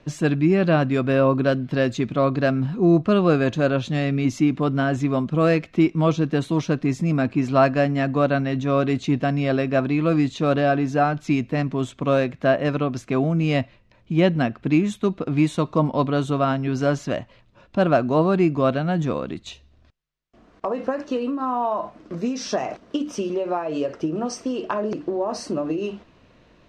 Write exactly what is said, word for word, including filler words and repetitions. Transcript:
Srbije, Radio Beograd, treći program. U prvoj večerašnjoj emisiji pod nazivom Projekti možete slušati snimak izlaganja Gorane Đorić i Danijele Gavrilović o realizaciji Tempus projekta Evropske unije Jednak pristup visokom obrazovanju za sve. Prva govori Gorana Đorić. Ovaj projekt je imao više i ciljeva i aktivnosti, ali u osnovi